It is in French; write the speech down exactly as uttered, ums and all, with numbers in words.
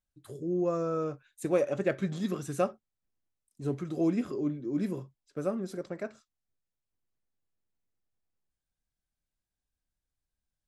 trop. euh, C'est quoi? En fait, il n'y a plus de livres, c'est ça? Ils n'ont plus le droit au, lire, au, au livre? C'est pas ça, mille neuf cent quatre-vingt-quatre?